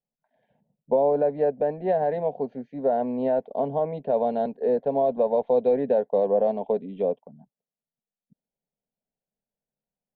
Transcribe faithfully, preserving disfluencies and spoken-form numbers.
با اولویت بندی حریم خصوصی و امنیت، آنها می توانند اعتماد و وفاداری در کاربران خود ایجاد کنند.